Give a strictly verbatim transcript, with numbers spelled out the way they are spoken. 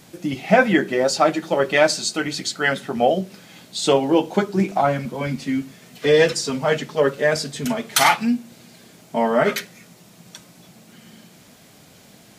The heavier gas, hydrochloric acid, is thirty-six grams per mole. So real quickly, I am going to add some hydrochloric acid to my cotton. All right.